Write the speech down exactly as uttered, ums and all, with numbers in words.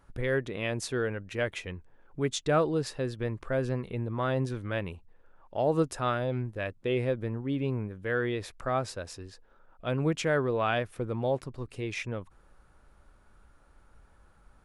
prepared to answer an objection, which doubtless has been present in the minds of many, all the time that they have been reading the various processes on which I rely for the multiplication of